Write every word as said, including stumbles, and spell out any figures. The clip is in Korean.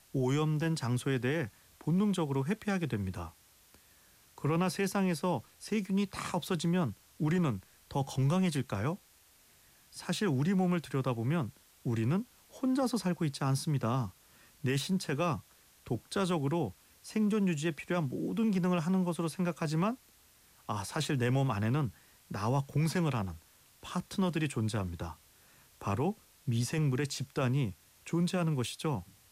오염된 장소에 대해 본능적으로 회피하게 됩니다. 그러나 세상에서 세균이 다 없어지면 우리는 더 건강해질까요? 사실 우리 몸을 들여다보면 우리는 혼자서 살고 있지 않습니다. 내 신체가 독자적으로 생존 유지에 필요한 모든 기능을 하는 것으로 생각하지만 아, 사실 내 몸 안에는 나와 공생을 하는 파트너들이 존재합니다. 바로 미생물의 집단이 존재하는 것이죠.